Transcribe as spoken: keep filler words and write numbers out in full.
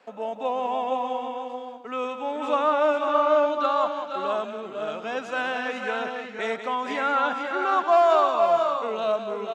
Bonbon, le bon vin m'endort, l'amour me réveille, et quand vient l'aurore, l'amour